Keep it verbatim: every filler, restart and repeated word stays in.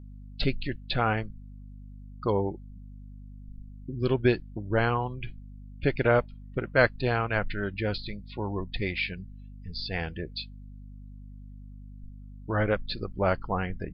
take your time, go a little bit round, pick it up, put it back down after adjusting for rotation, and sand it right up to the black line that